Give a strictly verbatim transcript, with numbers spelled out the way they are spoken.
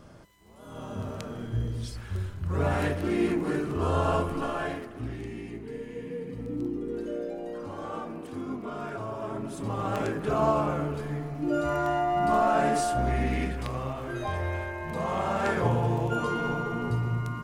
Brightly with love light gleaming, come to my arms, my darling, my sweetheart, my own.